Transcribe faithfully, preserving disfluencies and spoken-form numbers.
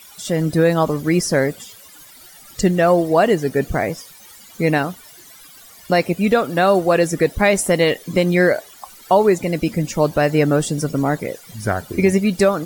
and doing all the research to know what is a good price, you know? Like, if you don't know what is a good price, then it then you're always going to be controlled by the emotions of the market. Exactly. Because if you don't